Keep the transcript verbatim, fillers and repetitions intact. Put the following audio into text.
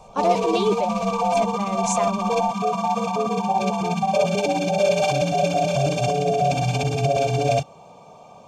I don't believe it, said Mary sourly.